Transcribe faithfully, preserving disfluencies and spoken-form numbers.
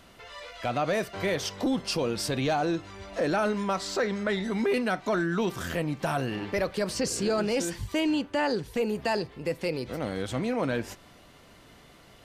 Cada vez que escucho el serial, el alma se me ilumina con luz genital. Pero qué obsesión, es cenital, cenital de cenit. Bueno, eso mismo en el...